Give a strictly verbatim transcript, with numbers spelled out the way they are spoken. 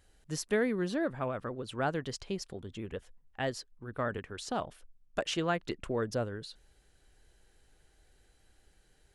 This very reserve, however, was rather distasteful to Judith, as regarded herself, but she liked it towards others.